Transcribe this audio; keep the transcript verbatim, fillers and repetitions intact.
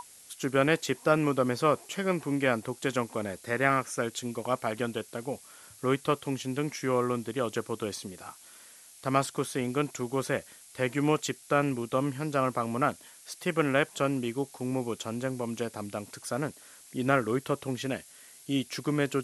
주변의 집단 무덤에서 최근 붕괴한 독재 정권의 대량 학살 증거가 발견됐다고 로이터 통신 등 주요 언론들이 어제 보도했습니다. 다마스쿠스 인근 두 곳의 대규모 집단 무덤 현장을 방문한 스티븐 랩 전 미국 국무부 전쟁범죄 담당 특사는 이날 로이터 통신에 이 죽음의 조짐